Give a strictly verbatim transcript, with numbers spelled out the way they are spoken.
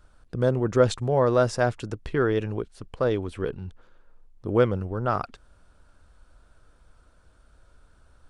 The men were dressed more or less after the period in which the play was written. The women were not.